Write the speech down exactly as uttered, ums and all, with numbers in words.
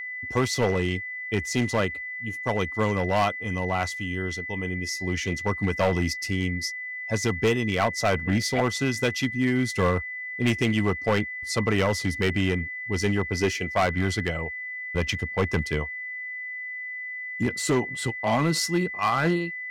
personally, it seems like you've probably grown a lot in the last few years implementing these solutions, working with all these teams. Has there been any outside resources that you've used, or anything you would point somebody else who's maybe in, was in your position five years ago that you could point them to? Yeah. So, so honestly, I,